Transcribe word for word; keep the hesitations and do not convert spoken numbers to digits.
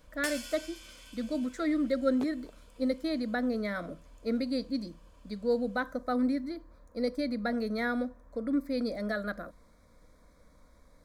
kareji tati digo bu coyum degondirde ina keedi bange ñaamo e mbege ɗiɗi digo bu bakka pawdirde ina keedi bange ñaamo ko ɗum feeñi e ngal natal